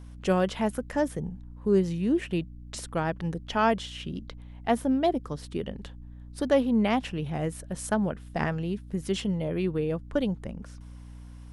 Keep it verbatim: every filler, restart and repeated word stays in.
George has a cousin who is usually described in the charge sheet as a medical student, so that he naturally has a somewhat family, physicianary way of putting things.